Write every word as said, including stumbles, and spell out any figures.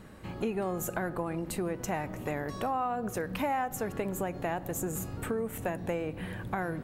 Eagles are going to attack their dogs or cats or things like that. This is proof that they are